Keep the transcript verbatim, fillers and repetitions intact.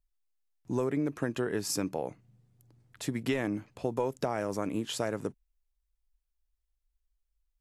Loading the printer is simple. To begin, pull both dials on each side of the